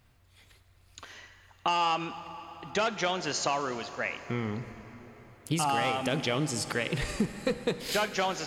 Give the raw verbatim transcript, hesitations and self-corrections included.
Um, Doug Jones's Saru was great. Mm. He's great. Um, Doug Jones is great. Doug Jones is